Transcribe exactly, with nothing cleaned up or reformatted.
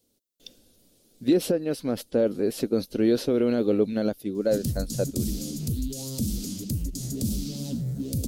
Diez años más tarde se construyó sobre una columna la figura de San Saturio.